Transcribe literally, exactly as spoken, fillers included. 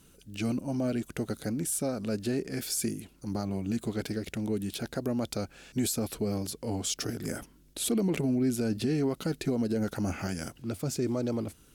John Omari kutoka kanisa la J F C ambalo liko katika kitongoji cha Cabramatta, New South Wales, Australia. Swali ambalo tumuuliza, je, wakati wa majanga kama haya, nafasi ya imani ama